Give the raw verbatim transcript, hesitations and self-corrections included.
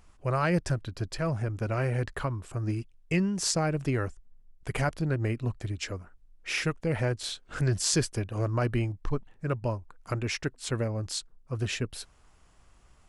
When I attempted to tell him that I had come from the inside of the earth, the captain and mate looked at each other, shook their heads, and insisted on my being put in a bunk under strict surveillance of the ship's